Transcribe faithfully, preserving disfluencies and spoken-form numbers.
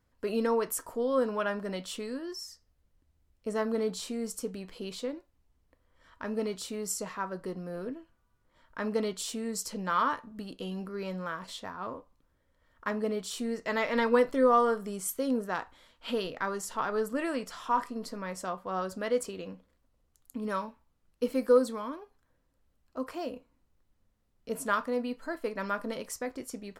But you know what's cool and what I'm going to choose is I'm going to choose to be patient. I'm going to choose to have a good mood. I'm going to choose to not be angry and lash out. I'm going to choose, and I and I went through all of these things that, hey, I was ta- I was literally talking to myself while I was meditating. You know, if it goes wrong, okay. It's not going to be perfect. I'm not going to expect it to be